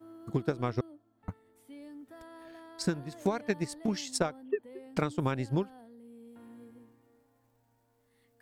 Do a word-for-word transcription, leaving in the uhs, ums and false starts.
dificultăți majore. Sunt foarte dispuși să accepte transumanismul